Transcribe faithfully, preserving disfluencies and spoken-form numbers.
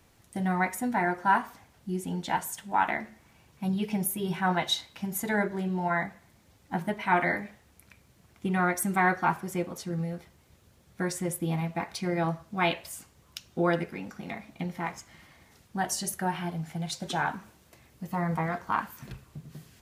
the Norwex EnviroCloth using just water. And you can see how much considerably more of the powder the Norwex EnviroCloth was able to remove versus the antibacterial wipes or the green cleaner. In fact, let's just go ahead and finish the job with our EnviroCloth.